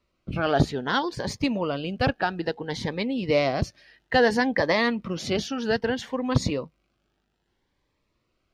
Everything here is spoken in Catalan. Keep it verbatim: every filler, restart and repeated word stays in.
Relacionals estimulen l'intercanvi de coneixement i idees que desencadenen processos de transformació.